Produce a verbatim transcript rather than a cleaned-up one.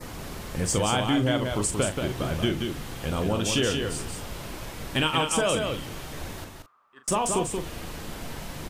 And so, and so I do I have do a perspective. perspective. I do. I do. And I and want to share this. And, I, and I'll, I'll tell you, you, it's also